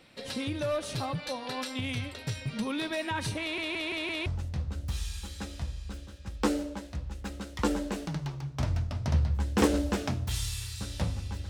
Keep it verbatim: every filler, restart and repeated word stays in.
ছিল স্বপ্নে ভুলবে না সে।